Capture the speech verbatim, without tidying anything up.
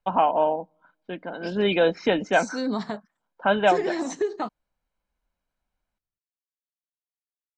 好哦，这可能是一个现象，是吗？他是这样讲哦。这个是